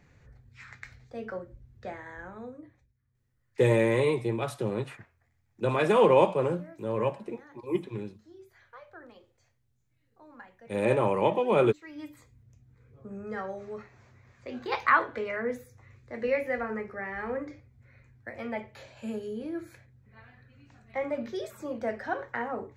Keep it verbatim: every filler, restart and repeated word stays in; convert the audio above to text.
They go down. Tem, tem bastante. Ainda mais na Europa, né? Na Europa tem muito mesmo. É, na Europa, olha. No. Say, get out, bears. The bears live on the ground or in the cave. And the geese need to come out.